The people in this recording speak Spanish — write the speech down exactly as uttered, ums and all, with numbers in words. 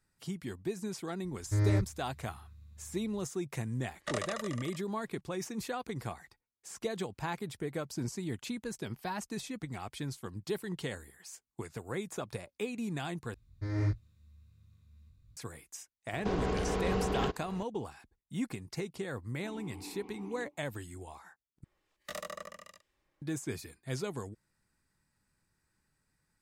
Keep your business running with Stamps dot com. Seamlessly connect with every major marketplace and shopping cart. Schedule package pickups and see your cheapest and fastest shipping options from different carriers with rates up to eighty-nine percent rates. And with the Stamps dot com mobile app, you can take care of mailing and shipping wherever you are. Decision has over